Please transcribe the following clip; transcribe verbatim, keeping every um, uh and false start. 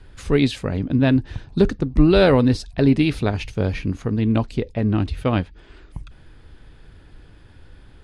freeze frame, and then look at the blur on this L E D flashed version from the Nokia N ninety-five.